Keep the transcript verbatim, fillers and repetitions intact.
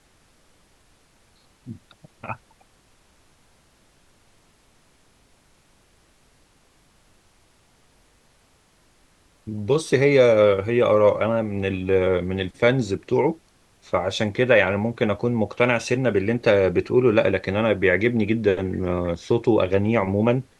بص، هي هي آراء. أنا من ال من الفانز بتوعه، فعشان كده يعني ممكن أكون مقتنع سنة باللي أنت بتقوله. لا، لكن أنا بيعجبني جدا صوته وأغانيه عموما.